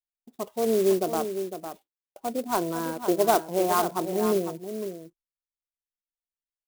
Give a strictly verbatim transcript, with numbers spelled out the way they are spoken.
ขอโทษจริงๆแต่แบบแต่แบบเท่าที่ผ่านมากูก็แบบพยายามทำให้มึง